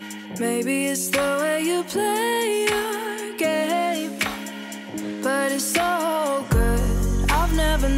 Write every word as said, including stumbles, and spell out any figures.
Maybe it's the way you play your game, but it's so good. I've never